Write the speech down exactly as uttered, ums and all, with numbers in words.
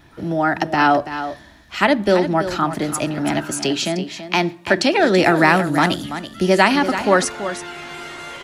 more about how to build more confidence in your manifestation, and particularly around money, because I have a course